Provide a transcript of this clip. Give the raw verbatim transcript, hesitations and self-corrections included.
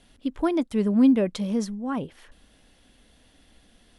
He pointed through the window to his wife.